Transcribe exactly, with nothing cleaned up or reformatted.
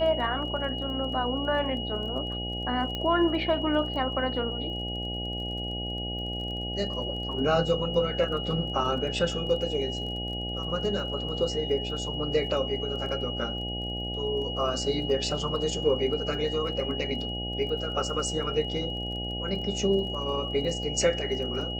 Run করার জন্য বা উন্নয়নের জন্য কোন বিষয়গুলো খেয়াল করা জরুরি? দেখো, আমরা যখন কোনো একটা নতুন আহ, ব্যবসা শুরু করতে চলেছি, তো আমাদের না প্রথমত সেই ব্যবসা সম্বন্ধে একটা অভিজ্ঞতা থাকা দরকার। তো আহ, সেই ব্যবসা সম্বন্ধে শুধু অভিজ্ঞতা থাকলে যে হবে তেমনটা কিন্তু, অভিজ্ঞতার পাশাপাশি আমাদেরকে অনেক কিছু বিজনেস ইনসাইট থাকে যেগুলো,